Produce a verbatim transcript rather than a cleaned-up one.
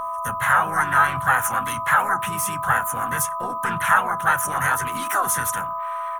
The Power nine platform, the Power P C platform, this open Power platform has an ecosystem.